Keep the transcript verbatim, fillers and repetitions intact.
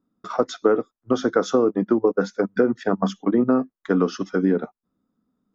Habsburg no se casó ni tuvo descendencia masculina que lo sucediera.